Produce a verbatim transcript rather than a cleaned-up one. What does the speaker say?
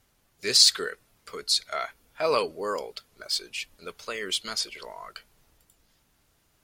This script puts a "Hello World" message in the player's message log.